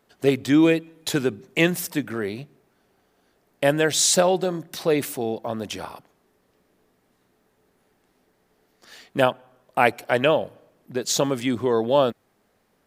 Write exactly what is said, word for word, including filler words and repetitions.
They do it to the nth degree, and they're seldom playful on the job. Now, I, I know that some of you who are one